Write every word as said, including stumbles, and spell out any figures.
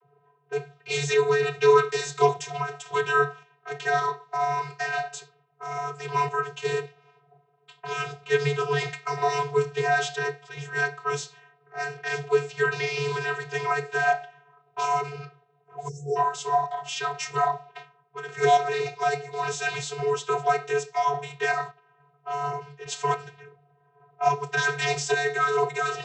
The easier way to do it is go to my Twitter account um, at uh, the Mount Vernon Kid. And give me the link along with the hashtag Please React Chris, and, and with your name and everything like that. Um, before, so I'll, I'll shout you out. But if you have any, like, you want to send me some more stuff like this, I'll be down. Um, it's fun to do. Uh, with that being said, guys, I hope you guys